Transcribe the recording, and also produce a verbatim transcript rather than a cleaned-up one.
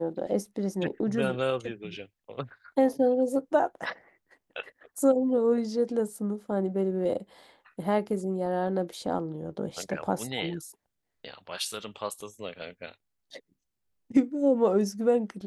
Esprisini Bir ucuz tane alıyordu hocam. en sonrasında sonra o ücretle sınıf hani böyle bir herkesin yararına bir şey alınıyordu işte Kanka bu ne ya? pastamız. Ya başların pastasına kanka. Ama özgüven kırık.